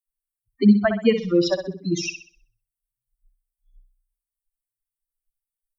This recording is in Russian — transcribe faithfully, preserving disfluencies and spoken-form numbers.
Ты не поддерживаешь, а тупишь.